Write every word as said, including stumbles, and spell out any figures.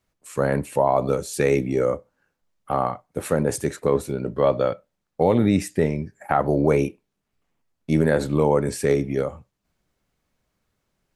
friend, father, savior, uh, the friend that sticks closer than the brother. All of these things have a weight, even as Lord and Savior.